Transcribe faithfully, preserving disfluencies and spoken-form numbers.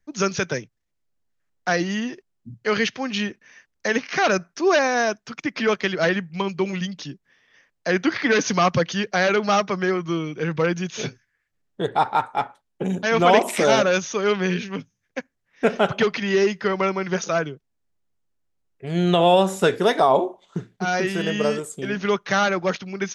Quantos anos você tem? Aí eu respondi. Aí ele, cara, tu é. Tu que criou aquele. Aí ele mandou um link. Aí tu que criou esse mapa aqui. Aí era um mapa meio do Everybody Did. Aí eu falei, Nossa! cara, sou eu mesmo. Porque eu criei comemorando meu aniversário. Nossa, que legal. Você lembrar Aí assim. ele virou, cara, eu gosto muito desse